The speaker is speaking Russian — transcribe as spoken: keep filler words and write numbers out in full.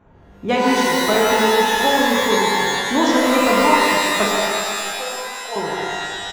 Я вижу, поэтому в школу не ходит. Нужно мне подросток.